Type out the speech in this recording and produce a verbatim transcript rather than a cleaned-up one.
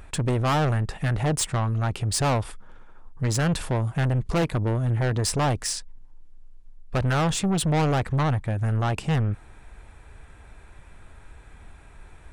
to be violent and headstrong like himself, resentful and implacable in her dislikes. But now she was more like Monica than like him.